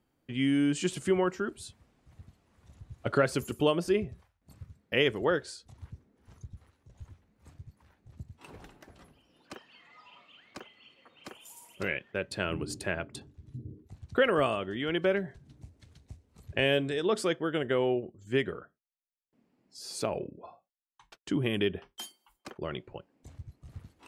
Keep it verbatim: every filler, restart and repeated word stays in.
Use just a few more troops. Aggressive diplomacy. Hey, if it works. Alright, that town was tapped. Krenorog, are you any better? And it looks like we're going to go Vigor. So, two-handed learning point.